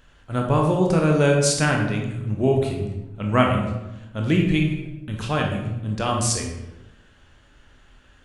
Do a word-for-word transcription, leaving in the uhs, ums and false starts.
and above all that I learned standing and walking and running and leaping and climbing and dancing.